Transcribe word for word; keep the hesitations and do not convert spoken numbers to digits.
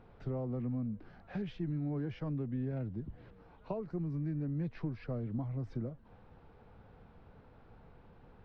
hatıralarımın, her şeyimin o yaşandığı bir yerdi. Halkımızın dilinde meçhul şair Mahrasıyla